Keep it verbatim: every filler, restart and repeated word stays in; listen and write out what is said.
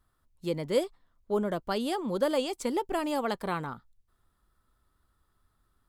என்னது, உன்னோட பையன் முதலைய செல்லப்பிராணியா வளர்க்கறானா?